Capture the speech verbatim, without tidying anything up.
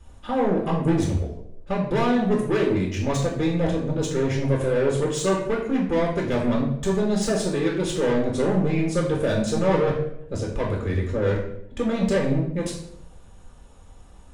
How unreasonable, how blind with rage must have been that administration of affairs which so quickly brought the government to the necessity of destroying its own means of defense in order, as it publicly declared, to maintain its